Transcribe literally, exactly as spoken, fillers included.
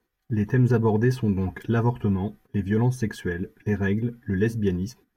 Les thèmes abordés sont donc l'avortement, les violences sexuelles, les règles, le lesbianisme.